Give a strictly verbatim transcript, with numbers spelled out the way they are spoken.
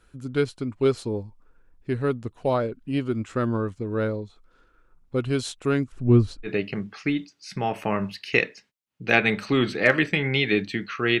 The distant whistle. He heard the quiet, even tremor of the rails. But his strength was a complete small farms kit that includes everything needed to create